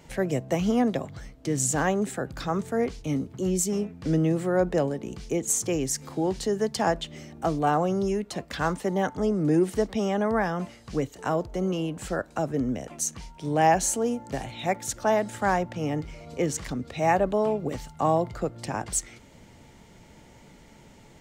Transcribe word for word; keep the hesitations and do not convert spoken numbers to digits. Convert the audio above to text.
Forget the handle. Designed for comfort and easy maneuverability, it stays cool to the touch, allowing you to confidently move the pan around without the need for oven mitts. Lastly, the Hexclad fry pan is compatible with all cooktops.